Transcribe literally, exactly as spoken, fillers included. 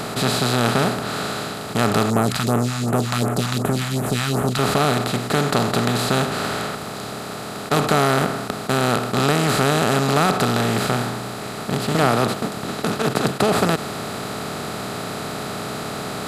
Ja, dat maakt dan dat maakt dan natuurlijk niet heel veel uit. Je kunt dan tenminste elkaar uh, leven en laten leven. Weet je, ja, dat het, het toffe